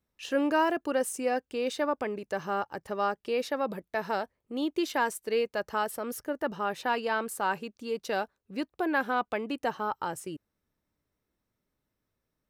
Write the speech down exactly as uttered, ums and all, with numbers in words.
शृङ्गारपुरस्य केशवपण्डितः अथवा केशवभट्टः नीतिशास्त्रे तथा संस्कृतभाषायां साहित्ये च व्युत्पन्नः पण्डितः आसीत्।